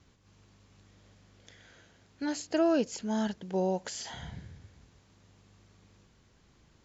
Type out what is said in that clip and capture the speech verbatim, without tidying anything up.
настроить смарт бокс